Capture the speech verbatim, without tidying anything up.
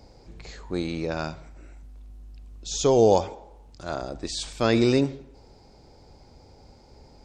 We uh, saw uh, this failing